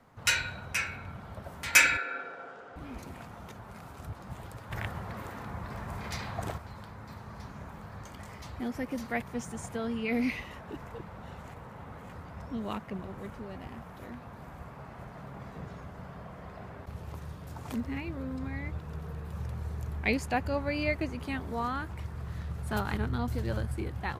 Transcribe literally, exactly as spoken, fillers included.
It looks like his breakfast is still here. We'll walk him over to it after. And hi, Rumour. Are you stuck over here because you can't walk? So I don't know if you'll be able to see it that